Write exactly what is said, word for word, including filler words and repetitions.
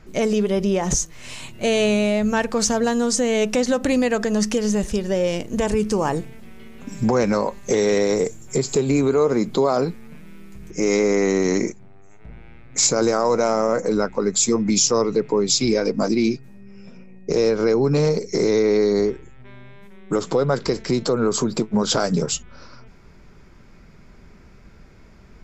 en librerías. Eh, Marcos, háblanos de qué es lo primero que nos quieres decir de, de Ritual. Bueno, eh, este libro, Ritual, eh, sale ahora en la colección Visor de Poesía de Madrid. Eh, reúne eh, los poemas que he escrito en los últimos años.